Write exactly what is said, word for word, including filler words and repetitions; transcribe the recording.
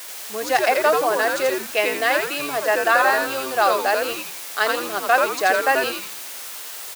म्हज्या एका फोनाचेर केन्नाय ती म्हाज्या दारान येवन रावताली आनी म्हाका विचारताली,